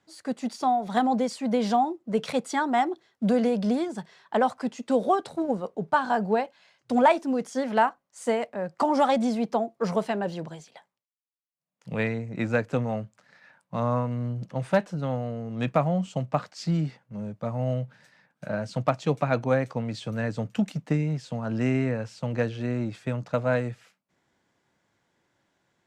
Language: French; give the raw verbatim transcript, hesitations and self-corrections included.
que tu te sens vraiment déçu des gens, des chrétiens même, de l'Église, alors que tu te retrouves au Paraguay, ton leitmotiv là, c'est euh, quand j'aurai dix-huit ans, je refais ma vie au Brésil. Oui, exactement. Euh, en fait, dans, mes parents sont partis. Mes parents euh, sont partis au Paraguay comme missionnaires. Ils ont tout quitté. Ils sont allés euh, s'engager. Ils font un travail